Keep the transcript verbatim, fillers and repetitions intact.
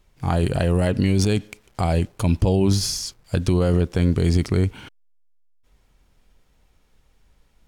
I, I write music, I compose, I do everything basically.